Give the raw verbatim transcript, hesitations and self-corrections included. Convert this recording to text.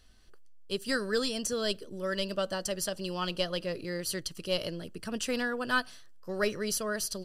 if you're really into like learning about that type of stuff and you want to get like a, your certificate and like become a trainer or whatnot, great resource to